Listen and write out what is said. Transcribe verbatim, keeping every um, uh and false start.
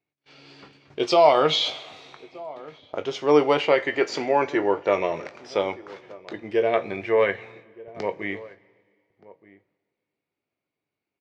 It's ours. It's ours. I just really wish I could get some warranty work done on it, so we can get out and enjoy what we